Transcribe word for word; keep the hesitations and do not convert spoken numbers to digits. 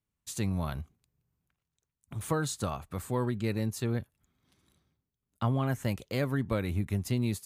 Interesting one. First off, before we get into it, I want to thank everybody who continues